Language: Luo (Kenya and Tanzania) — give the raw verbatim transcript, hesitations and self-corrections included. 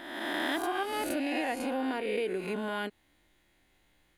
Onge ratiro mar bedo gi mwandu.